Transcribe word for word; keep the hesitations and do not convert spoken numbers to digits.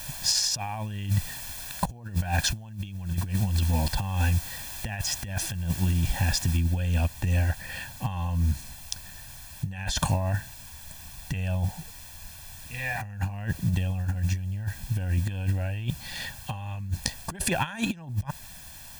solid quarterbacks, one being one of the great ones of all time, that's definitely has to be way up there. Um, NASCAR, Dale yeah. Earnhardt, Dale Earnhardt Junior Very good, right? Um, Griffey, I, you know,